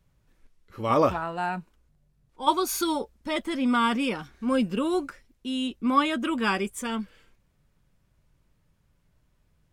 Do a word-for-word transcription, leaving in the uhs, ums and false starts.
Hvala. Hvala. Ovo su Petar i Marija, moj drug i moja drugarica.